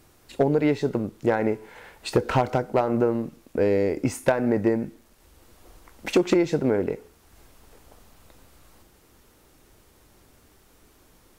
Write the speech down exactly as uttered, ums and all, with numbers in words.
onları yaşadım. Yani işte tartaklandım, e, istenmedim. Birçok şey yaşadım öyle.